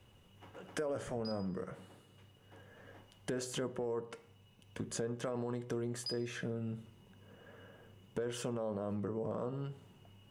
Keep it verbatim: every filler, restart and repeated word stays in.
Telephone number. Test report to central monitoring station. Personnel number one.